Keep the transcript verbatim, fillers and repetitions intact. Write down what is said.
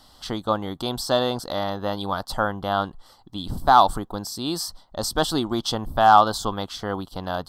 Make sure you go into your game settings, and then you want to turn down the foul frequencies, especially reach and foul. This will make sure we can uh,